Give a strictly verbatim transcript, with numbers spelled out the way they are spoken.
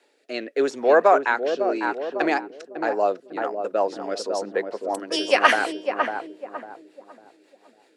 And it was more about was actually, more about actually, I mean, I, I, mean, I love, you know, I love the bells and whistles and big performances yeah. and that. Yeah.